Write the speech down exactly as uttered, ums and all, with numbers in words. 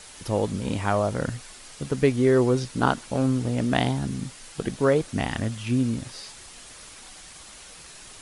told me, however, that the big ear was not only a man, but a great man, a genius.